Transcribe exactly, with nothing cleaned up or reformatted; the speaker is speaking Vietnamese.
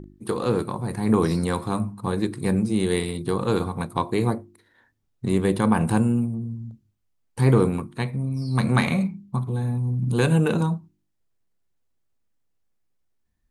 Chỗ ở có phải thay đổi nhiều không? Có dự kiến gì về chỗ ở hoặc là có kế hoạch gì về cho bản thân thay đổi một cách mạnh mẽ hoặc là lớn hơn nữa không?